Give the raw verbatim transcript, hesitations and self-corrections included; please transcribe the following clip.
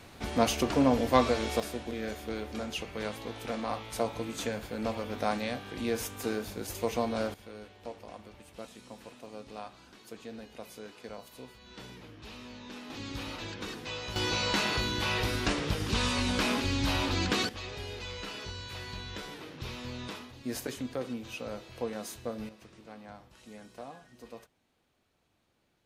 Na szczególną uwagę zasługuje wnętrze pojazdu, które ma całkowicie nowe wydanie. Jest stworzone po to, aby być bardziej komfortowe dla codziennej pracy kierowców. Jesteśmy pewni, że pojazd spełni oczekiwania klienta. Dodatkowo